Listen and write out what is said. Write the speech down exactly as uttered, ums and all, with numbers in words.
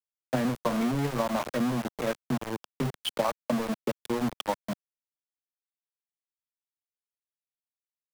Seine Familie war nach Ende des Ersten Weltkriegs stark von der Inflation betroffen.